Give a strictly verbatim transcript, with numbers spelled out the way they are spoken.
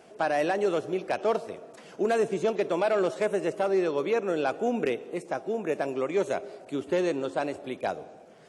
para el año dos mil catorce. Una decisión que tomaron los jefes de Estado y de Gobierno en la cumbre, esta cumbre tan gloriosa que ustedes nos han explicado.